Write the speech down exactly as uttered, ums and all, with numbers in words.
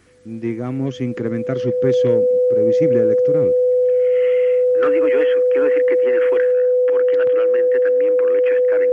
digamos, incrementar su peso previsible electoral. No digo yo eso, quiero decir que tiene fuerza, porque naturalmente también por el hecho de estar en